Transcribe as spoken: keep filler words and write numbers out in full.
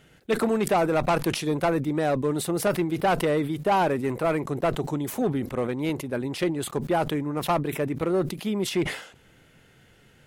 Le comunità della parte occidentale di Melbourne sono state invitate a evitare di entrare in contatto con i fumi provenienti dall'incendio scoppiato in una fabbrica di prodotti chimici